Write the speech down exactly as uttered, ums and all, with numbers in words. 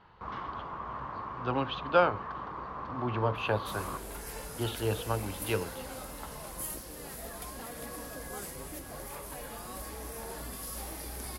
Да мы всегда будем общаться, если я смогу сделать.